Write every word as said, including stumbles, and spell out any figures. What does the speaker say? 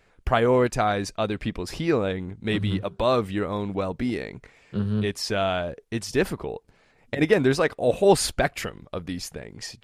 prioritize other people's healing maybe mm-hmm. above your own well-being. Mm-hmm. It's uh, it's difficult. And again, there's like a whole spectrum of these things.